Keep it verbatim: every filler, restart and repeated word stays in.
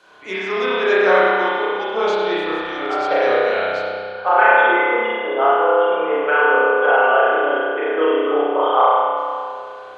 It is a little bit echoic. We'll, we'll post a video for a few minutes to see how it goes. I'm actually interested. I'm working in Melbourne uh, in, a, in a building called The Hub.